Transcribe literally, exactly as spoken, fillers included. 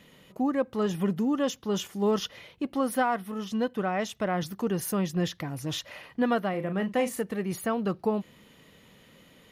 Cura pelas verduras, pelas flores e pelas árvores naturais para as decorações nas casas. Na Madeira, mantém-se a tradição da compra